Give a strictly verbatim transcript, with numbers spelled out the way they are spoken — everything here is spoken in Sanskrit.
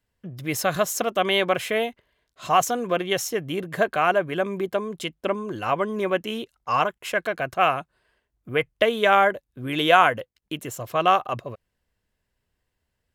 द्विसहस्रतमे वर्षे हासन्वर्यस्य दीर्घकालविलम्बितं चित्रं लावण्यवती आरक्षककथा वेट्टैयाड् विळयाड् इति सफला अभवत्।